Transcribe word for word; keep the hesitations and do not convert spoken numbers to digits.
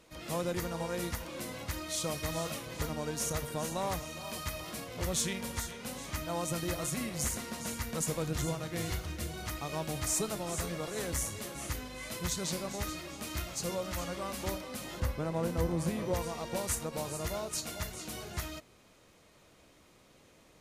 هواداری به نماره شاهنامه، به نماره سرفالله باشین. نوازنده عزیز نسبت جوانگی آقا محسن مامدنی و رئیس میشنشگمون سوال میمانگان با به نماره نوروزی با آقا عباس لباغربات